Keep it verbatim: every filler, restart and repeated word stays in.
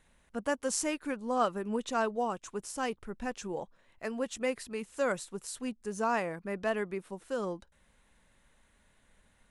but that the sacred love in which I watch with sight perpetual, and which makes me thirst with sweet desire, may better be fulfilled.